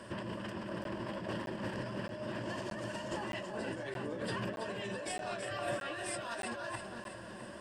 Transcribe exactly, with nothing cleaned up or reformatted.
Very good.